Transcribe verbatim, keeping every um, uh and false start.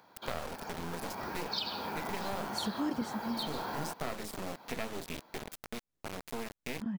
すごいですね。そうマスターですのペダゴジーっていうあの教育系、はい、